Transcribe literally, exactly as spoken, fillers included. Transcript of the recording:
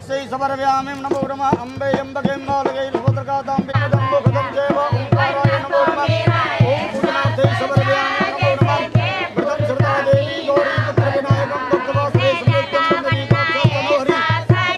sei sabarvyamim namo brahma ambe yambagem balagem sudrakatam bidam bukadam jeva omkaraya namo brahma om purnate sabarvyamim namo brahma bridam sarda devi gauri putra vinayakam bhaktivasre samritam bandhani kapsatano hari